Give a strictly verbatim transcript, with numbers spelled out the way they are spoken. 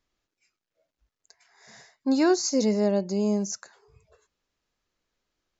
ньюс северодвинск